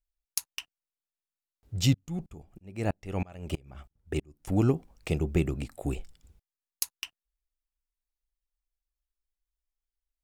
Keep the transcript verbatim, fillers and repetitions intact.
Ji duto nigi ratiro mar ngima, bedo thuolo, kendo bedo gi kuwe.